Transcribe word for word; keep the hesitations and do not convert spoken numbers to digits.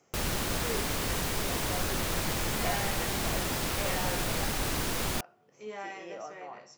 C C A or not